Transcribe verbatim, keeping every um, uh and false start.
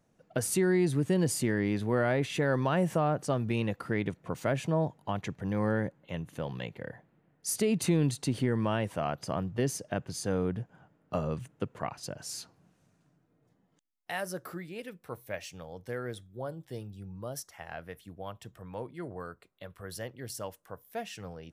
a series within a series where I share my thoughts on being a creative professional, entrepreneur, and filmmaker. Stay tuned to hear my thoughts on this episode of The Process. As a creative professional, there is one thing you must have if you want to promote your work and present yourself professionally